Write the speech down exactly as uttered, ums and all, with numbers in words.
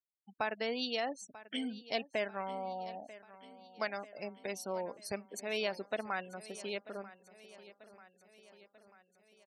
un par de días, el perro, bueno, empezó, se, se veía súper mal, no sé si de pronto,